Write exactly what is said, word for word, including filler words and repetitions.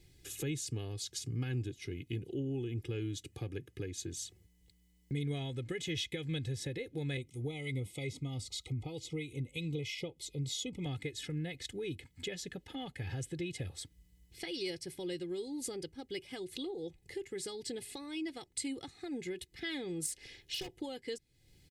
Face masks mandatory in all enclosed public places. Meanwhile, the British government has said it will make the wearing of face masks compulsory in English shops and supermarkets from next week. Jessica Parker has the details. Failure to follow the rules under public health law could result in a fine of up to one hundred pounds. Shop workers